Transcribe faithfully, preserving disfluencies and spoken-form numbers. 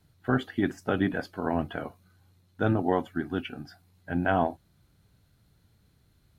First he had studied Esperanto, then the world's religions, and now